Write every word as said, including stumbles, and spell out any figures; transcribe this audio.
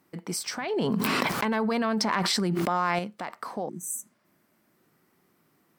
this training, and I went on to actually buy that course.